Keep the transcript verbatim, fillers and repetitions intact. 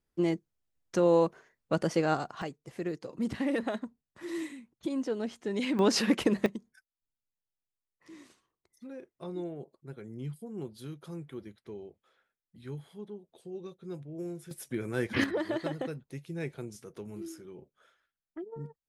ネット私が入ってフルートみたいな近所の人に申し訳ない。それ、あの、なんか日本の住環境でいくと、よほど高額な防音設備がない限り、なかなかできない感じだと思うんですけど、ん